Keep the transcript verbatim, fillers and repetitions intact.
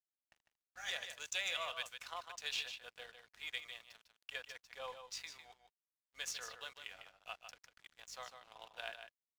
Yeah, the day of, it's the competition that they're competing in to get to go to Mister Olympia, uh, to compete against Arnold and all of that.